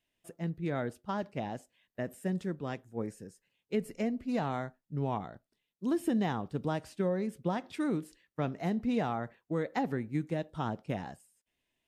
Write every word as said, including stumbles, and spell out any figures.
N P R's podcast that center Black voices. It's N P R Noir. Listen now to Black Stories, Black Truths from N P R wherever you get podcasts.